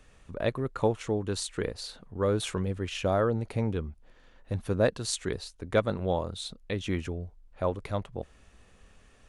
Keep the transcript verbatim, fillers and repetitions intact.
of agricultural distress rose from every shire in the kingdom, and for that distress the government was, as usual, held accountable.